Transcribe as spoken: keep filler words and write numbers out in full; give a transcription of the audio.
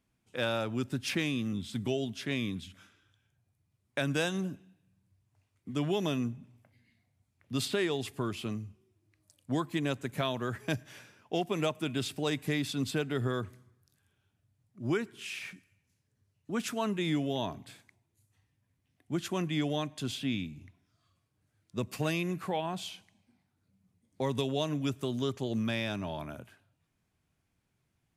uh, with the chains, the gold chains. And then the woman, the salesperson working at the counter, opened up the display case and said to her, which, which one do you want? Which one do you want to see? The plain cross or the one with the little man on it?